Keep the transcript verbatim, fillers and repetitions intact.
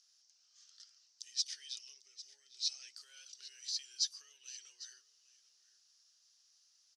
these trees a little bit more in this high grass. Maybe I can see this crow laying over here.